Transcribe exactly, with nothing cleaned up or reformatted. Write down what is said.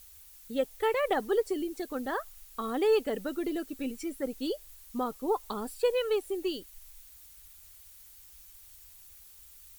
ఎక్కడా డబ్బులు చెల్లించకుండా ఆలయ గర్భగుడిలోకి పిలిచేసరికి మాకు ఆశ్చర్యం వేసింది.